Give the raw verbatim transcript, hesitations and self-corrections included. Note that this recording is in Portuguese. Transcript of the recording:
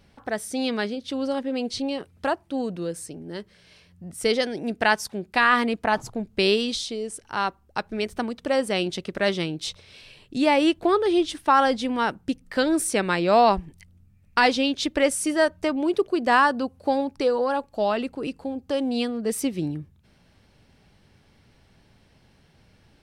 Pra cima, a gente usa uma pimentinha pra tudo, assim, né? Seja em pratos com carne, pratos com peixes, a, a pimenta tá muito presente aqui pra gente. E aí, quando a gente fala de uma picância maior, a gente precisa ter muito cuidado com o teor alcoólico e com o tanino desse vinho.